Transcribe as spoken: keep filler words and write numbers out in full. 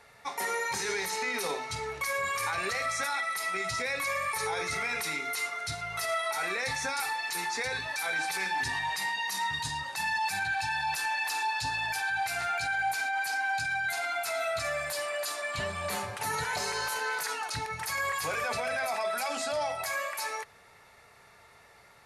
de vestido. Alexa Michelle Arismendi. Alexa Michelle Arismendi. Fuerte, fuerte los aplausos.